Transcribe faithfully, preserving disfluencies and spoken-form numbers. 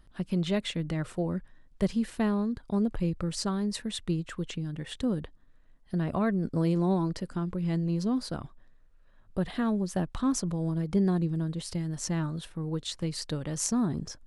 I conjectured, therefore, that he found on the paper signs for speech which he understood, and I ardently longed to comprehend these also. But how was that possible when I did not even understand the sounds for which they stood as signs?